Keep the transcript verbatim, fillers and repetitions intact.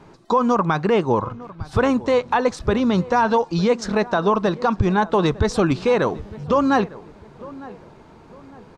Conor McGregor, frente al experimentado y ex retador del campeonato de peso ligero, Donald